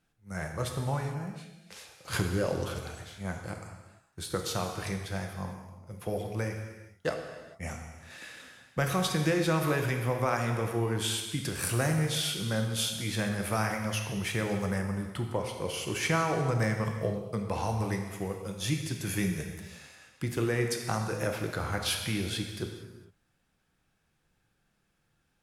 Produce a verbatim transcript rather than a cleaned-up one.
Nee, was het een mooie reis? Geweldige reis. Ja. ja. Dus dat zou het begin zijn van een volgend leven. Ja. ja. Mijn gast in deze aflevering van Waarheen Waarvoor is Pieter Glijnis. Een mens die zijn ervaring als commercieel ondernemer nu toepast als sociaal ondernemer om een behandeling voor een ziekte te vinden. Pieter leed aan de erfelijke hartspierziekte